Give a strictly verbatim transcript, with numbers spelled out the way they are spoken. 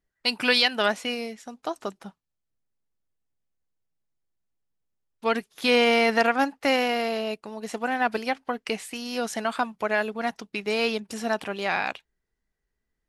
incluyendo, así son todos tontos. Porque de repente como que se ponen a pelear porque sí o se enojan por alguna estupidez y empiezan a trolear.